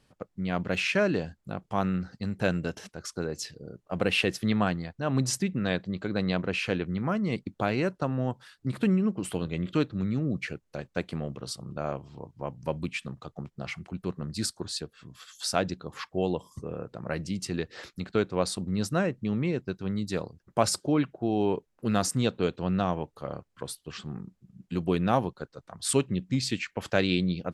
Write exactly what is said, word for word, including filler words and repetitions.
не обращали, да, pun intended, так сказать, обращать внимание. Да, мы действительно на это никогда не обращали внимания, и поэтому никто, не, ну, условно говоря, никто этому не учит так, таким образом, да, в, в, в обычном каком-то нашем культурном дискурсе, в, в садиках, в школах, там, родители. Никто этого особо не знает, не умеет, этого не делать. Поскольку у нас нету этого навыка, просто потому что любой навык — это там сотни тысяч повторений